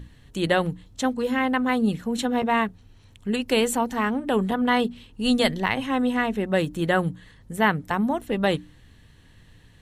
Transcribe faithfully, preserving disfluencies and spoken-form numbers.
tỷ đồng trong quý hai năm hai nghìn không trăm hai mươi ba. Lũy kế sáu tháng đầu năm nay ghi nhận lãi hai mươi hai phẩy bảy tỷ đồng, giảm tám mươi mốt phẩy bảy